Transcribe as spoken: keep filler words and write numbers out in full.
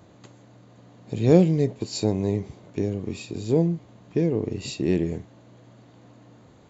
реальные пацаны первый сезон первая серия